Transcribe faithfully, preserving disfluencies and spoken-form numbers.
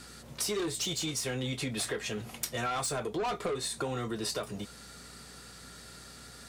See those cheat sheets are in the YouTube description, and I also have a blog post going over this stuff in detail.